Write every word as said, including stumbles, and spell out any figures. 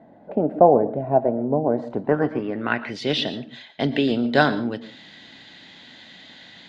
looking forward to having more stability in my position and being done with